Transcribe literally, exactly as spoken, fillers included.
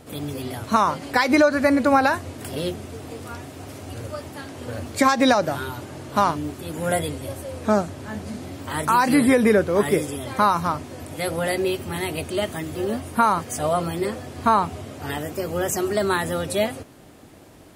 त्यांनी दिला. हा, काय दिलं होतं त्यांनी तुम्हाला? चहा दिला होता. हा, गोळ्या दिल्या. हा, आरजी जेल दिलं होतं. ओके. हा हा, त्या गोळ्या मी एक महिना घेतल्या कंटिन्यू. हा, सव्वा महिना. हा, आता त्या गोळ्या संपल्या माझ्याजवळच्या.